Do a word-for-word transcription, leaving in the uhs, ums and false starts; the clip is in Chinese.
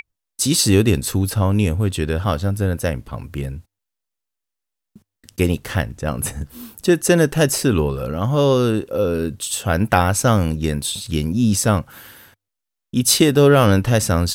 即使有点粗糙，你也会觉得他好像真的在你旁边给你看，这样子就真的太赤裸了。然后呃，传达上演演绎上，一切都让人太伤心